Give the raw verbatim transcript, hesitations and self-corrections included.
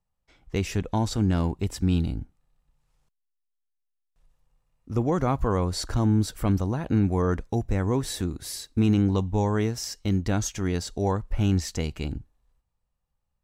They should also know its meaning. The word operos comes from the Latin word operosus, meaning laborious, industrious, or painstaking.